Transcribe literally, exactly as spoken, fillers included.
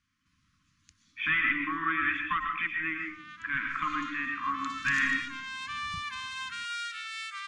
Shane Embury, a Spark Tripling, commented on the band.